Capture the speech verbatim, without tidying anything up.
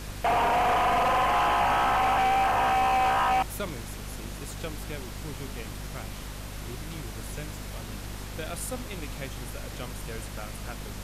In some instances, this jump scare will cause your game to crash, leaving you with a sense of unease. There are some indications that a jump scare is about to happen.